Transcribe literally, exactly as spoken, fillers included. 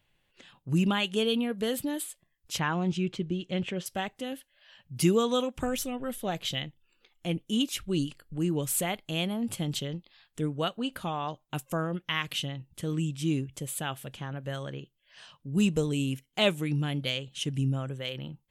We might get in your business, challenge you to be introspective, do a little personal reflection, and each week we will set an intention through what we call affirm action to lead you to self-accountability. We believe every Monday should be motivating.